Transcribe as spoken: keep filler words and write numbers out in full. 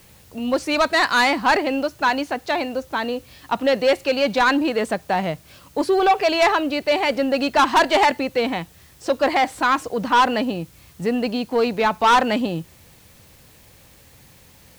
मुसीबतें आए, हर हिंदुस्तानी, सच्चा हिंदुस्तानी अपने देश के लिए जान भी दे सकता है। उसूलों के लिए हम जीते हैं, जिंदगी का हर जहर पीते हैं। शुक्र है सांस उधार नहीं, जिंदगी कोई व्यापार नहीं।